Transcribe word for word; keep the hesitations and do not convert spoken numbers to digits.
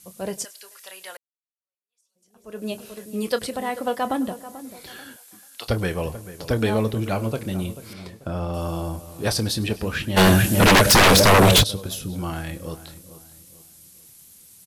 receptu, který dali a podobně. Mně to připadá jako velká banda. To tak bývalo. To tak bývalo, to už dávno tak není. Uh, já si myslím, že plošně redakce časopisů mají od